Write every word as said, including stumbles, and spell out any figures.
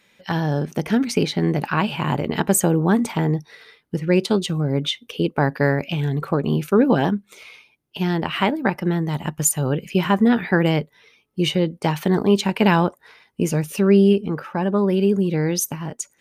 Of the conversation that I had in episode one ten with Rachel George, Kate Barker, and Courtney Ferrua. And I highly recommend that episode. If you have not heard it, you should definitely check it out. These are three incredible lady leaders that